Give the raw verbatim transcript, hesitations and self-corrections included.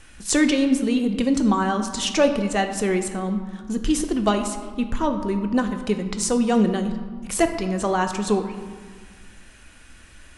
that Sir James Lee had given to Myles to strike at his adversary's helm was a piece of advice he probably would not have given to so young a knight, excepting as a last resort.